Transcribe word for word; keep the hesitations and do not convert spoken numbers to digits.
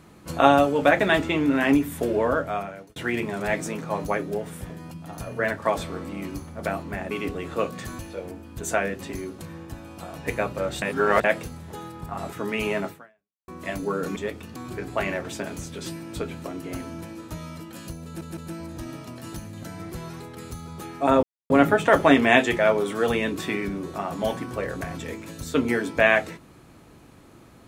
Uh, well, back in nineteen ninety-four, uh, I was reading a magazine called White Wolf. Uh, ran across a review about Matt, immediately hooked, so decided to uh, pick up a Schneider deck uh, for me and a friend, and we're Magic. Been playing ever since. Just such a fun game. Uh, when I first started playing Magic, I was really into uh, multiplayer Magic. Some years back,